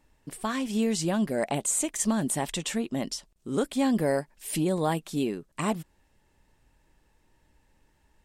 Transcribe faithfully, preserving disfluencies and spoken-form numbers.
Five years younger at six months after treatment. Look younger, feel like you. Ad-